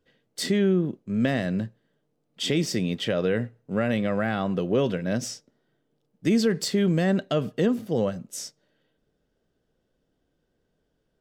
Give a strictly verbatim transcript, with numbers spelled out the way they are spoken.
two men chasing each other, running around the wilderness. These are two men of influence.